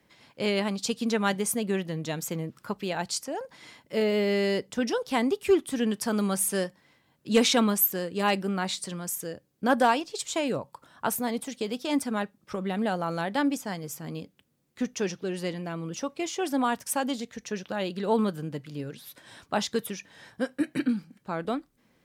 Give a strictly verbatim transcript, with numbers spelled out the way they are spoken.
Ee, hani çekince maddesine göre döneceğim senin kapıyı açtığın. Ee, çocuğun kendi kültürünü tanıması, yaşaması, yaygınlaştırmasına dair hiçbir şey yok. Aslında hani Türkiye'deki en temel problemli alanlardan bir tanesi. Hani Kürt çocuklar üzerinden bunu çok yaşıyoruz ama artık sadece Kürt çocuklarla ilgili olmadığını da biliyoruz. Başka tür pardon